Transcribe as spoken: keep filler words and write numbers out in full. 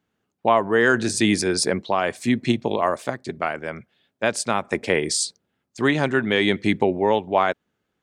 While rare diseases imply few people are affected by them, that's not the case. three hundred million people worldwide